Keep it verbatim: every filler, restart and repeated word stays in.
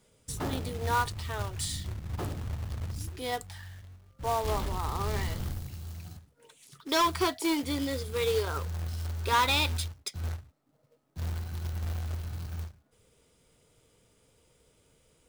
They do not count. Skip. Blah blah blah. Alright. No cutscenes in this video. Got it?